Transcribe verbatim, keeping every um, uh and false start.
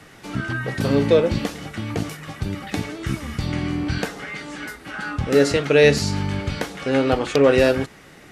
los conductores. La idea siempre es tener la mayor variedad de música.